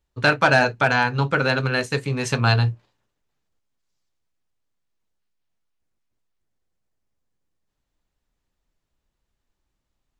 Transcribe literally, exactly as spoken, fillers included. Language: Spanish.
Total, para, para no perdérmela este fin de semana.